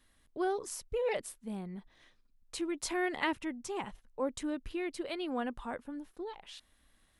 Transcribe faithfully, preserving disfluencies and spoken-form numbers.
Well, spirits, then, to return after death, or to appear to anyone apart from the flesh.